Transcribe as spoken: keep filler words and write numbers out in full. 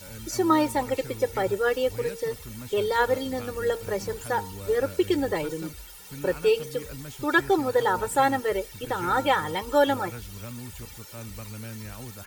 ആവശ്യമായി സംഘടിപ്പിച്ച പരിപാടിയെക്കുറിച്ച് എല്ലാവരിൽ നിന്നുമുള്ള പ്രശംസ വെറുപ്പിക്കുന്നതായിരുന്നു. പ്രത്യേകിച്ചും തുടക്കം മുതൽ അവസാനം വരെ ഇതാകെ അലങ്കോലമായി.